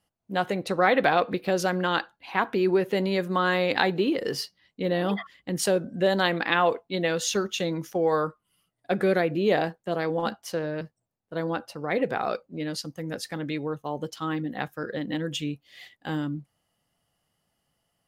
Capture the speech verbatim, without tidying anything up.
nothing to write about because I'm not happy with any of my ideas, you know? Yeah. And so then I'm out, you know, searching for a good idea that I want to, that I want to write about, you know, something that's going to be worth all the time and effort and energy. Um,